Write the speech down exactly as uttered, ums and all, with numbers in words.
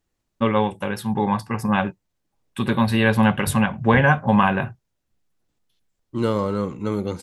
Luego tal vez un poco más personal. ¿Tú te consideras una persona buena o mala? No, no, no me